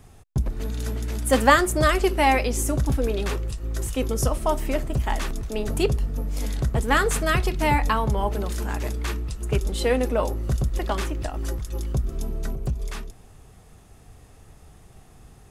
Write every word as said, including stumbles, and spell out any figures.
Das Advanced Night Repair ist super für meine Haut. Es gibt mir sofort Feuchtigkeit. Mein Tipp: Advanced Night Repair auch am Morgen auftragen. Es gibt einen schönen Glow den ganzen Tag.